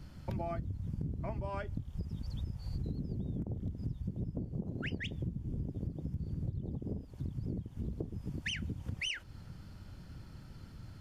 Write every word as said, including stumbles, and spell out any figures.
Homeboy, homeboy.